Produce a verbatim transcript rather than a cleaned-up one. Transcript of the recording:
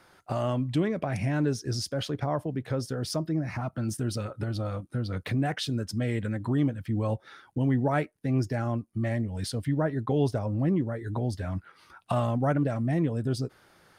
Um, doing it by hand is, is especially powerful because there's something that happens. There's a, there's a, there's a connection that's made, an agreement, if you will, when we write things down manually. So if you write your goals down, when you write your goals down, um, write them down manually, there's a,